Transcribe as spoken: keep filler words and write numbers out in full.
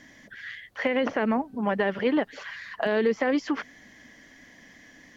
Très récemment, au mois d'avril, euh, le service souffle